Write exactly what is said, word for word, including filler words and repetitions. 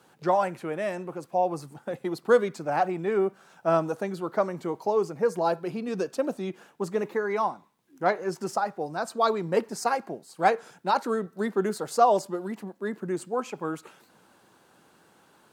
drawing to an end, because Paul was he was privy to that. He knew um, that things were coming to a close in his life, but he knew that Timothy was going to carry on, right, as disciple. And that's why we make disciples, right? Not to re- reproduce ourselves, but re- reproduce worshipers.